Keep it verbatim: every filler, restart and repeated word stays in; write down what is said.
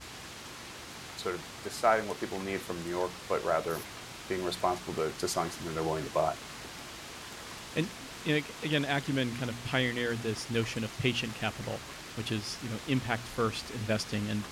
sort of deciding what people need from New York, but rather being responsible to, to selling something they're willing to buy. And you know, again, Acumen kind of pioneered this notion of patient capital, which is you know impact first investing. And